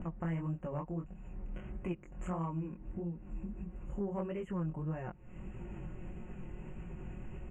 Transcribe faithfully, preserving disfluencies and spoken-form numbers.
ออกไปมึงแต่ว่ากูติดซ้อมกูครูเขาไม่ได้ชวนกูด้วยอ่ะ